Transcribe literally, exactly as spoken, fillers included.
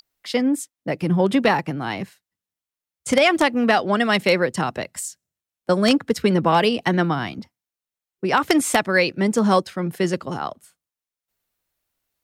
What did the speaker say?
actions that can hold you back in life. Today, I'm talking about one of my favorite topics, the link between the body and the mind. We often separate mental health from physical health.